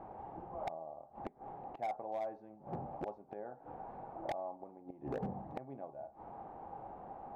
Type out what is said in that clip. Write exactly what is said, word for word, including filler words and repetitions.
uh, capitalizing wasn't there um, when we needed it, and we know that.